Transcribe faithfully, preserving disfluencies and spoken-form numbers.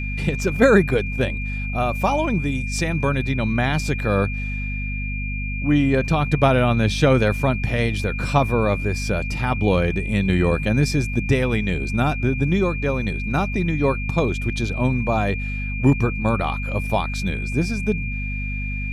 It's a very good thing. Uh, following the San Bernardino massacre, we uh, talked about it on this show, their front page, their cover of this uh, tabloid in New York. And this is the Daily News, not the, the New York Daily News, not the New York Post, which is owned by Rupert Murdoch of Fox News. This is the